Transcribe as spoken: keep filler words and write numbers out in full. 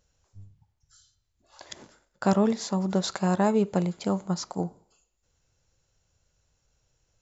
король саудовской аравии полетел в москву